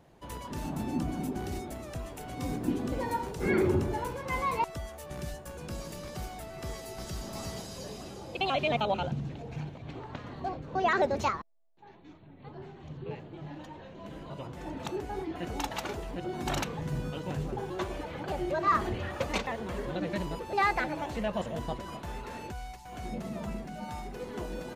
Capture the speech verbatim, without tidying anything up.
一边摇一边来找我好了。我我摇很多下了。对，好转，再走，再走，好了，过来，过来。我的。我的可以干什么？不要打开。现在要泡什么？泡水。